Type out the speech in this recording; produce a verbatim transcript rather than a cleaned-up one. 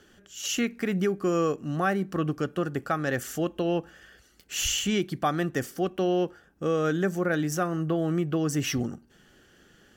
Ce cred eu că marii producători de camere foto și echipamente foto le vor realiza în două mii douăzeci și unu?